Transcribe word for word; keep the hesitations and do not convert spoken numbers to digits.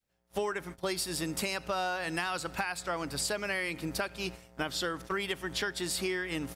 four different places in Tampa, and now as a pastor, I went to seminary in Kentucky, and I've served three different churches here in